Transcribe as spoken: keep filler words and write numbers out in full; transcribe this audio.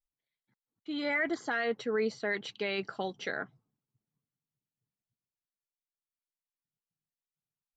Pierre decided to research gay culture.